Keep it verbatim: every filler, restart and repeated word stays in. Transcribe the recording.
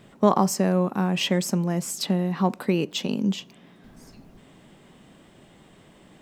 We'll also uh, share some lists to help create change.